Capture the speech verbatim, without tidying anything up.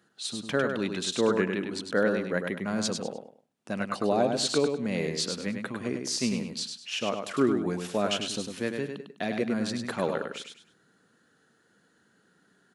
so terribly distorted it was barely recognizable. Then a kaleidoscope maze of inchoate scenes shot through with flashes of vivid, agonizing colors.